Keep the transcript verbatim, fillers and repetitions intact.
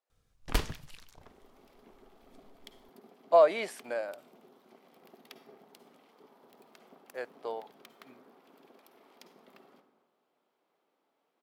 あ、いいっすね。えっと